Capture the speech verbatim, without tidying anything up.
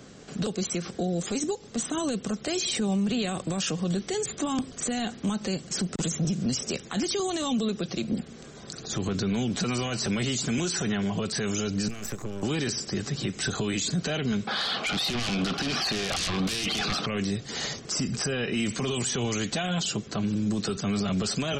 дописів у Фейсбук писали про те, що мрія вашого дитинства – це мати суперздібності. А для чого вони вам були потрібні? Слухайте, ну це називається магічним мисленням, але це вже дізнався, коли виріс, є такий психологічний термін, що всі ми в дитинстві, а в деяких насправді ці, це і впродовж всього життя, щоб там бути, там, не знаю, безсмертним,